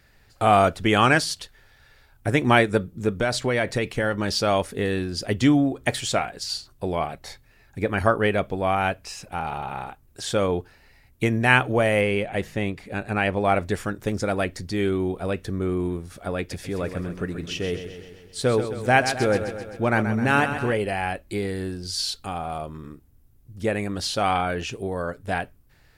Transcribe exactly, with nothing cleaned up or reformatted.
Uh, to be honest, I think my the, the best way I take care of myself is I do exercise a lot. I get my heart rate up a lot. Uh, so in that way, I think, and I have a lot of different things that I like to do. I like to move. I like to feel, feel like, like I'm in pretty good shape. shape. So, so that's, that's good. good. What I'm, I'm not, not great at is um, getting a massage or that